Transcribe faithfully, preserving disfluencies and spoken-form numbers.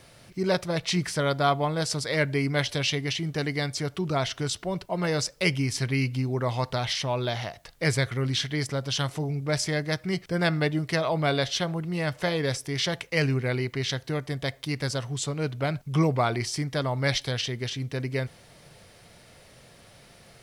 illetve Csíkszeredában lesz az Erdélyi Mesterséges Intelligencia Tudásközpont, amely az egész régióra hatással lehet. Ezekről is részletesen fogunk beszélgetni, de nem megyünk el amellett sem, hogy milyen fejlesztések, előrelépések történtek kétezer-huszonötben globális szinten a mesterséges intelligencia